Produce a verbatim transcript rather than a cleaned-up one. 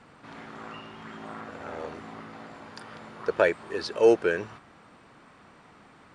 Um, the pipe is open.